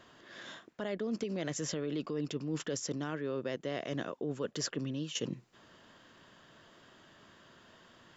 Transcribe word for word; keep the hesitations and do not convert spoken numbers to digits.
But I don't think we're necessarily going to move to a scenario where there's an overt discrimination.